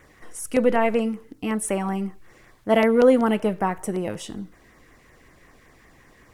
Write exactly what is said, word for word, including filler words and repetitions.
scuba diving and sailing, that I really want to give back to the ocean.